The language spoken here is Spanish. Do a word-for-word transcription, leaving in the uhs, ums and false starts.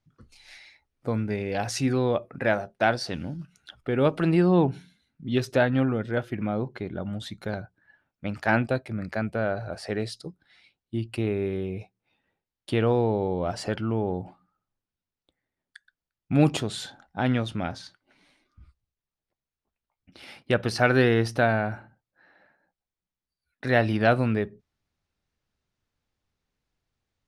donde ha sido readaptarse, ¿no? Pero he aprendido, y este año lo he reafirmado, que la música me encanta, que me encanta hacer esto y que quiero hacerlo muchos años más. Y a pesar de esta realidad donde